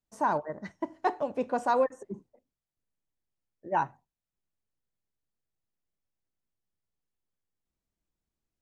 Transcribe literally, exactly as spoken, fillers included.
Sour. Un pisco sour, sí. Ya.